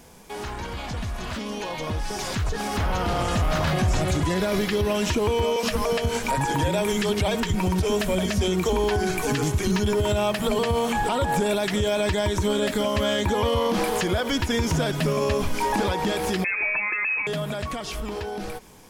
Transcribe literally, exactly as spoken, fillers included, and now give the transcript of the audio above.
And together we go run show, and together we go drive big motor for the sake of the things we do when I blow. I don't tell like the other guys where they come and go, till everything's settled, till I get him on that cash flow.